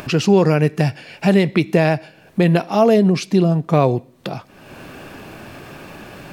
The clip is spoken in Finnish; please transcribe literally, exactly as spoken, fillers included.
se suoraan, että hänen pitää mennä alennustilan kautta